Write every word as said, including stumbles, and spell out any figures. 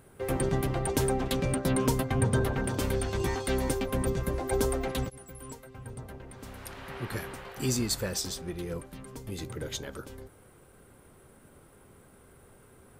Okay, easiest, fastest video music production ever.